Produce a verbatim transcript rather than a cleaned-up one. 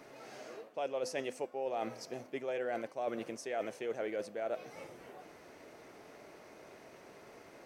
Played a lot of senior football. Um, he's been a big leader around the club, and you can see out in the field how he goes about it.